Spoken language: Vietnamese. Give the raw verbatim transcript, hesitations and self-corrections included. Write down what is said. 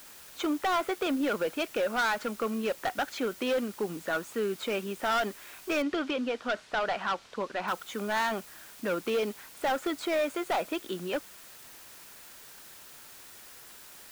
Chúng ta sẽ tìm hiểu về thiết kế hoa trong công nghiệp tại Bắc Triều Tiên cùng giáo sư Choi Hee-son đến từ Viện Nghệ thuật sau đại học thuộc Đại học Trung Ngang. Đầu tiên, giáo sư Choi sẽ giải thích ý nghĩa